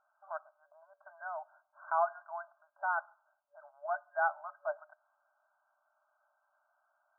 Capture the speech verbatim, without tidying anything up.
Look, you need to know how you're going to be taxed and what that looks like with the